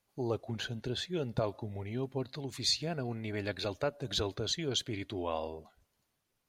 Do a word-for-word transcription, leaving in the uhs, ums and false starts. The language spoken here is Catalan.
La concentració en tal comunió porta l'oficiant a un nivell exaltat d'exaltació espiritual.